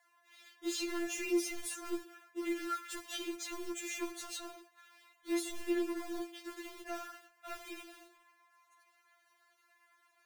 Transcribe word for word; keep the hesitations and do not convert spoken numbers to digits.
이시간주의 생수로 우리를 확정히 채워주시옵소서. 예수 이름으로 기도드립니다. 아멘.